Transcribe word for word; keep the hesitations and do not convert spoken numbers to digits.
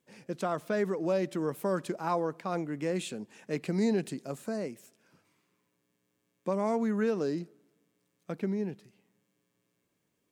It's our favorite way to refer to our congregation, a community of faith. But are we really a community?